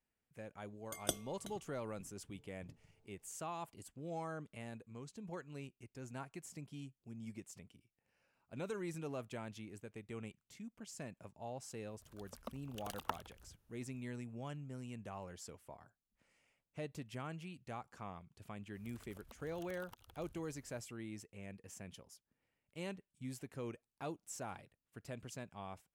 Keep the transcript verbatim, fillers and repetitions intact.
that I wore on multiple trail runs this weekend. It's soft, it's warm, and most importantly, it does not get stinky when you get stinky. Another reason to love Janji is that they donate two percent of all sales towards clean water projects, raising nearly one million dollars so far. Head to janji dot com to find your new favorite trail wear, outdoors accessories, and essentials. And use the code OUTSIDE for ten percent off